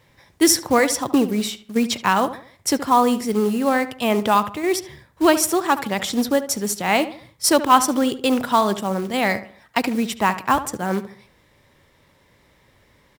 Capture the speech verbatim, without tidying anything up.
This course helped me reach, reach out to colleagues in New York and doctors who I still have connections with to this day, so possibly in college while I'm there, I could reach back out to them